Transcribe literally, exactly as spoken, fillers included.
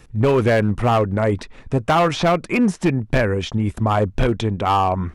Know then, proud knight, that thou shalt instant perish neath my potent arm.